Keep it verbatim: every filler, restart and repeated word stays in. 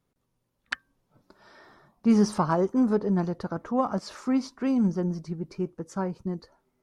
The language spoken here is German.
Dieses Verhalten wird in der Literatur als Free-Stream-Sensitivität bezeichnet.